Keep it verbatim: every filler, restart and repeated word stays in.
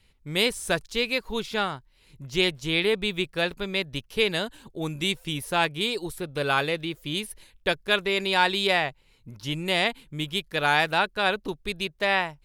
में सच्चें गै खुश आं जे जेह्ड़े बी विकल्प में दिक्खे न उं'दी फीसा गी उस दलालै दी फीस टक्कर देने आह्‌ली ऐ जि'न्नै मिगी कराए दा घर तुप्पी दित्ता ऐ।